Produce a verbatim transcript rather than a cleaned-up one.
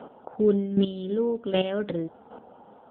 คุณมีลูกแล้วหรือ